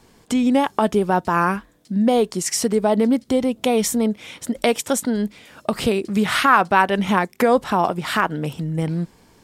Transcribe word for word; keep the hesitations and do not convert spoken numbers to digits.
Dina, og det var bare magisk. Så det var nemlig det, det gav sådan en sådan ekstra sådan, okay, vi har bare den her girl power, og vi har den med hinanden.